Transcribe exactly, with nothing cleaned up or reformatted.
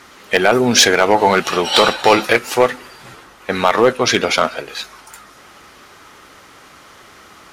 El álbum se grabó con el productor Paul Epworth en Marruecos y Los Ángeles.